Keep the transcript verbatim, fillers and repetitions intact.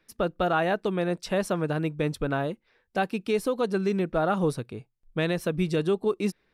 इस पद पर आया तो मैंने छह संवैधानिक बेंच बनाए ताकि केसों का जल्दी निपटारा हो सके। मैंने सभी जजों को इस